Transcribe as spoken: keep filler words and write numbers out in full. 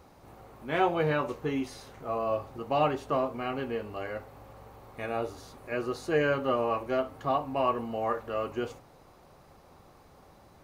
Now we have the piece, uh, the body stock mounted in there, and as as I said, uh, I've got top and bottom marked uh, just